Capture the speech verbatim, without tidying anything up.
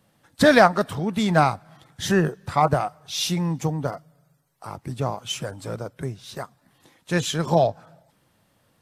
这两个徒弟呢，是他的心中的啊比较选择的对象。这时候